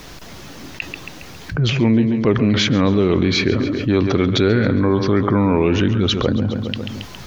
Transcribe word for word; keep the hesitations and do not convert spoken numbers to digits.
És l'únic parc nacional de Galícia i el tretzè en ordre cronològic d'Espanya.